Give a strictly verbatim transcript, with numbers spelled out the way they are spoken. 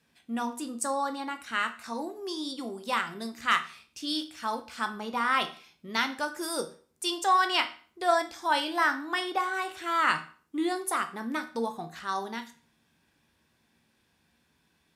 น้องจิงโจ้เนี่ยนะคะเขามีอยู่อย่างหนึ่งค่ะที่เขาทำไม่ได้นั่นก็คือจิงโจ้เนี่ยเดินถอยหลังไม่ได้ค่ะเนื่องจากน้ำหนักตัวของเขานะ